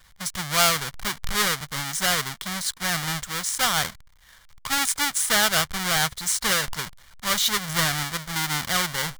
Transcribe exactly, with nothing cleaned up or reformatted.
Mister Wilder, quite pale with anxiety, came scrambling to her side. Constance sat up and laughed hysterically while she examined the bleeding elbow.